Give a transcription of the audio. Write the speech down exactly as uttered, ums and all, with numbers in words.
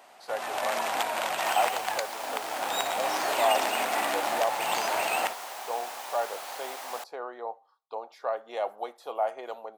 Second one, I think that's because most of us get the opportunity. Don't try to save material. Don't try, yeah, wait till I hit them when